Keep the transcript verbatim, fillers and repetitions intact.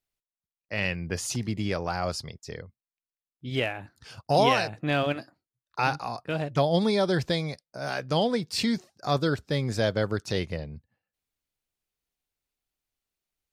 and the C B D allows me to. Yeah. All yeah. I, no. And, I, I, go ahead. The only other thing, uh, the only two th- other things I've ever taken